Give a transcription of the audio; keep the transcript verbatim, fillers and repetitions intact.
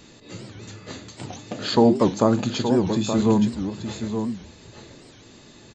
шоу пацанки четвертый сезон